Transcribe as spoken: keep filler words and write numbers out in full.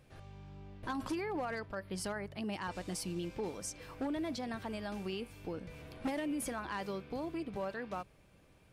Ang Clearwater Park Resort ay may apat na swimming pools. Una na dyan ang kanilang wave pool. Meron din silang adult pool with water bubble.